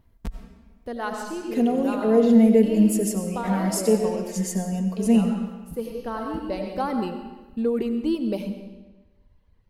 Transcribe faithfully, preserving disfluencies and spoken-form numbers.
Cannoli originated in Sicily and are a staple of Sicilian cuisine. ਸਹਿਕਾਰੀ ਬੈਂਕਾਂ ਨੇ ਲੋੜੀਂਦੀ ਮਹਿ